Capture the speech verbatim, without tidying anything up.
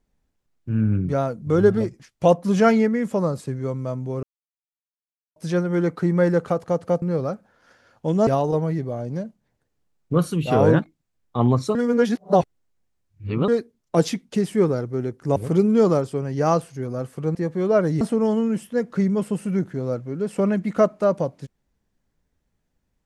Hmm. Ya böyle bir patlıcan yemeği falan seviyorum ben bu arada. Patlıcanı böyle kıymayla kat kat katlıyorlar. Onlar yağlama gibi aynı. Nasıl bir şey Ya o o ya? Anlatsana. Evet. böyle açık kesiyorlar böyle la fırınlıyorlar, sonra yağ sürüyorlar, fırın yapıyorlar ya, sonra onun üstüne kıyma sosu döküyorlar böyle, sonra bir kat daha patlıcan.